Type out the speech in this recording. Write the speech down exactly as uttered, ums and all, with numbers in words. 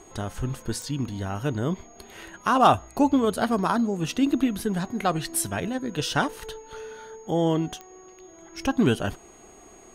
da fünf bis sieben die Jahre, ne? Aber gucken wir uns einfach mal an, wo wir stehen geblieben sind. Wir hatten, glaube ich, zwei Level geschafft. Und starten wir jetzt einfach.